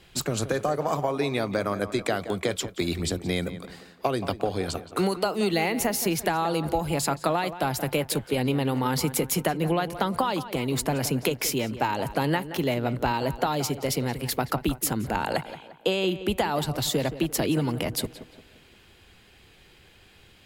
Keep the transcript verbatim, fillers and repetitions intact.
Koska sä teit aika vahvan linjanvedon, että ikään kuin ketsuppi-ihmiset, niin alinta pohjasakka. Mutta yleensä siis tää alin pohjasakka laittaa sitä ketsuppia nimenomaan sit, että sitä niin kuin laitetaan kaikkeen just tällaisiin keksien päälle tai näkkileivän päälle tai sitten esimerkiksi vaikka pizzan päälle. Ei, pitää osata syödä pizza ilman ketsuppia.